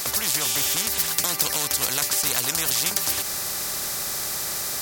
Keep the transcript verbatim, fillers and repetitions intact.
plusieurs défis, entre autres l'accès à l'énergie,